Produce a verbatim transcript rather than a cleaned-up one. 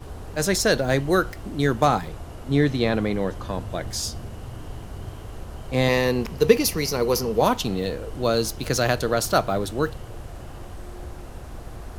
As I said, I work nearby, near the Anime North complex. And the biggest reason I wasn't watching it was because I had to rest up. I was working.